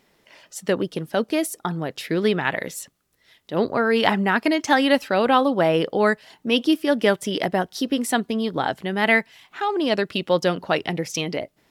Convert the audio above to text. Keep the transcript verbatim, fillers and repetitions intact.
so that we can focus on what truly matters. Don't worry, I'm not going to tell you to throw it all away or make you feel guilty about keeping something you love, no matter how many other people don't quite understand it.